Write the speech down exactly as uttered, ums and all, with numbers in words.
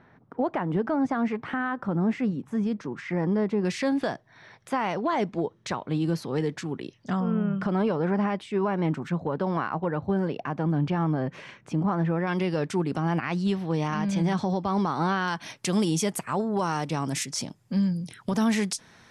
我感觉更像是他可能是以自己主持人的这个身份，在外部找了一个所谓的助理。嗯，可能有的时候他去外面主持活动啊，或者婚礼啊等等这样的情况的时候，让这个助理帮他拿衣服呀，嗯、前前后后帮忙啊，整理一些杂物啊这样的事情。嗯，我当时